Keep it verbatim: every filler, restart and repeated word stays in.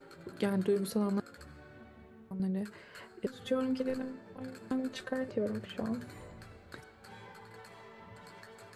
Yani duygusal anlamları tutuyorum, gelelim ben çıkartıyorum şu an.